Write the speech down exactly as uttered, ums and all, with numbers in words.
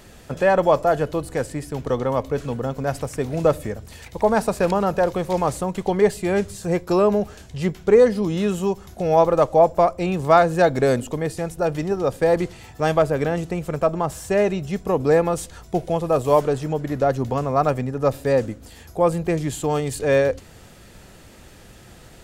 Antero, boa tarde a todos que assistem o programa Preto no Branco nesta segunda-feira. Eu começo a semana, Antero, com a informação que comerciantes reclamam de prejuízo com obra da Copa em Várzea Grande. Os comerciantes da Avenida da F E B, lá em Várzea Grande, têm enfrentado uma série de problemas por conta das obras de mobilidade urbana lá na Avenida da F E B. Com as interdições... É...